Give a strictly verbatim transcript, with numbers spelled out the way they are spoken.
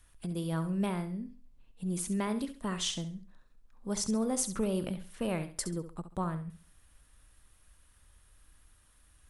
And the young man, in his manly fashion, was no less brave and fair to look upon.